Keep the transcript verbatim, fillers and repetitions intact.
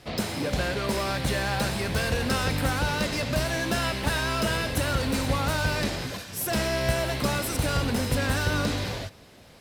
You better watch out, you better not cry, you better not pout, I'm telling you why. Santa Claus is coming to town.